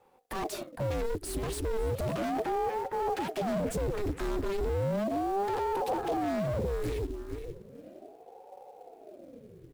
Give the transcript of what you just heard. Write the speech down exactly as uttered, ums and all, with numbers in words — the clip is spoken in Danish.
Godt. Spørgsmålet er, hvad kan til at arbejde?